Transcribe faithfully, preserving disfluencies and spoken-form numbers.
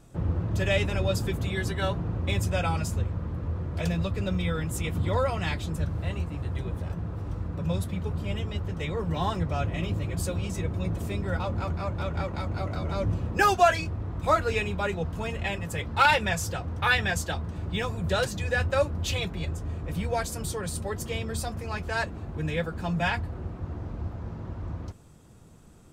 today than it was fifty years ago? Answer that honestly. And then look in the mirror and see if your own actions have anything to do with that. But most people can't admit that they were wrong about anything. It's so easy to point the finger out, out, out, out, out, out, out, out, out. Nobody, hardly anybody will point at and say, I messed up, I messed up. You know who does do that though? Champions. If you watch some sort of sports game or something like that, when they ever come back,